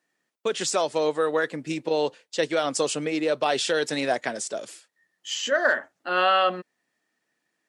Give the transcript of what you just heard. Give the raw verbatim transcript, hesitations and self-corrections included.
put yourself over, where can people check you out on social media, buy shirts, any of that kind of stuff? Sure. Um,